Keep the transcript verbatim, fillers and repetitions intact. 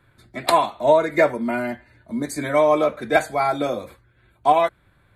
and art all together, man. I'm mixing it all up because that's what I love. Art,